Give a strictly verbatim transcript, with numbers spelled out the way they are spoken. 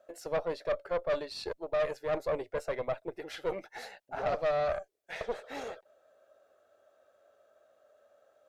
letzte Woche, ich glaube körperlich, wobei es, wir haben es auch nicht besser gemacht mit dem Schwimmen, ja. aber